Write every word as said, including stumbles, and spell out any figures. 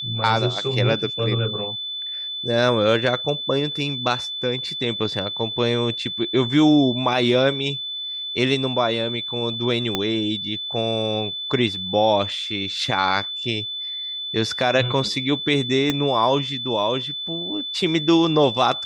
Ah, Mas eu não, sou aquela muito do fã do Play. LeBron. Não, eu já acompanho tem bastante tempo, assim, acompanho, tipo, eu vi o Miami, ele no Miami com o Dwayne Wade, com Chris Bosh, Shaq, e os caras Uhum. conseguiu perder no auge do auge pro time do novato